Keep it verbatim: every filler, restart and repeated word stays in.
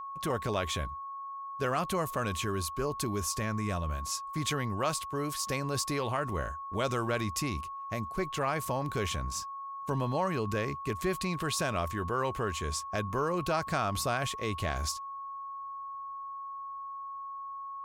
Outdoor Collection. Their outdoor furniture is built to withstand the elements, featuring rust-proof stainless steel hardware, weather-ready teak, and quick-dry foam cushions. For Memorial Day, get fifteen percent off your Burrow purchase at burrow dot com slash acast.